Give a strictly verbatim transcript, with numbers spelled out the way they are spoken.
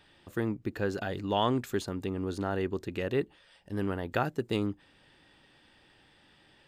suffering because I longed for something and was not able to get it. And then when I got the thing,